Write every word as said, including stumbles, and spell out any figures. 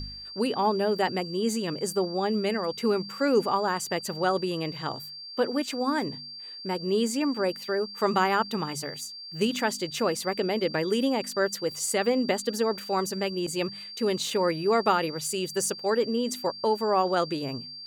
We all know that magnesium is the one mineral to improve all aspects of well-being and health. But which one? Magnesium Breakthrough from Bioptimizers, the trusted choice recommended by leading experts with seven best-absorbed forms of magnesium to ensure your body receives the support it needs for overall well-being.